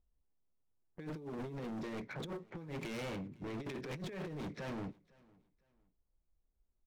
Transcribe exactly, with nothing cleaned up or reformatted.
그래서 우리는 이제 가족분에게 얘기를 또 해줘야 되는 입장이